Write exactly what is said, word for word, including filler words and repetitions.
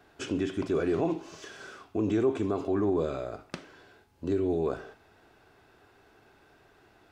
باش نديسكوتيو عليهم ونديرو كيما نقولوا نديرو